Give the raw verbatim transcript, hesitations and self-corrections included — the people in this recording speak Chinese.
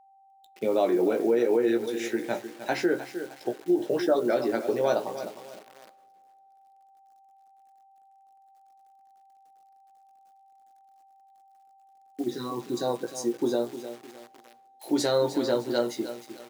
挺有道理的，我也我也我也去试试看，还是同同时要了解一下国内外的行情。互相互相分析，互相互相互相互相互相提。